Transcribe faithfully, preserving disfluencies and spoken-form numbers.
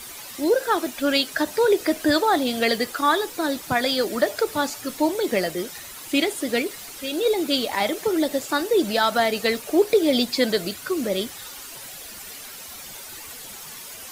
ஊர்காவற்றுறை கத்தோலிக்க தேவாலயங்களது காலத்தால் பழைய உடக்கு பாஸ்கு பொம்மைகளது சிரசுகள் தென்னிலங்கை அரும்பொருளக சந்தை வியாபாரிகள் கூட்டியள்ளி சென்று விற்கும் வரை